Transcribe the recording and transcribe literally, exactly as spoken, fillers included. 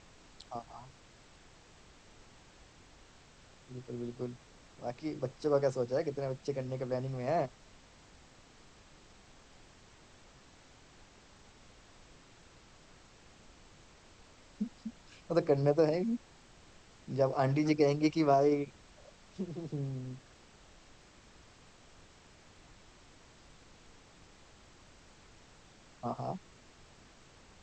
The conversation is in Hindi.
हाँ हाँ, बिल्कुल बिल्कुल। बाकी बच्चों का क्या सोचा है, कितने बच्चे करने के प्लानिंग में है? वो तो करने तो है ही। जब आंटी जी कहेंगे कि भाई हाँ हाँ